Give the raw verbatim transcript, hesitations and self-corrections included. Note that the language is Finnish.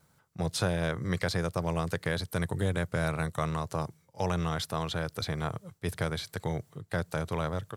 Mutta se, mikä siitä tavallaan tekee sitten niin kuin G D P R:n kannalta olennaista on se, että siinä pitkälti sitten kun käyttäjä tulee verkko,